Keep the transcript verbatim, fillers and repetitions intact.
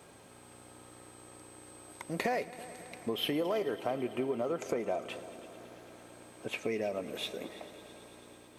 Okay, we'll see you later. Time to do another fade out. Let's fade out on this thing.